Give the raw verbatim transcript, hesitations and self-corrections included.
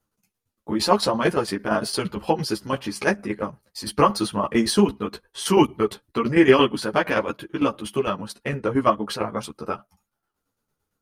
Kui Saksamaa edasipääs sõltub homsest matšist Lätiga, siis Prantsusmaa ei suutnud, suutnud turniiri alguse vägevat üllatustulemust enda hüvanguks ära kasutada.